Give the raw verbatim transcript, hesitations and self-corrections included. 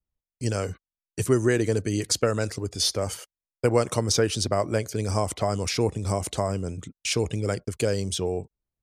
you know, if we're really going to be experimental with this stuff, there weren't conversations about lengthening a half time or shortening half time and shortening the length of games or